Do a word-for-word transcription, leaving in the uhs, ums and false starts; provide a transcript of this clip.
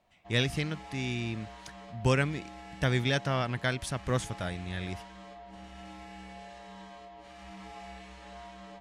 Η αλήθεια είναι ότι μπορεί να μην... τα βιβλία τα ανακάλυψα πρόσφατα, είναι η αλήθεια.